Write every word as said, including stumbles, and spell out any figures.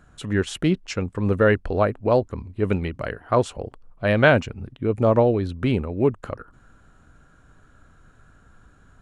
of your speech and from the very polite welcome given me by your household, I imagine that you have not always been a woodcutter.